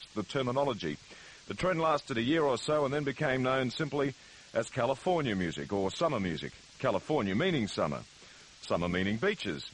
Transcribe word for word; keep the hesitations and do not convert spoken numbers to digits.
the terminology. The trend lasted a year or so and then became known simply as California music or summer music. California meaning summer, summer meaning beaches,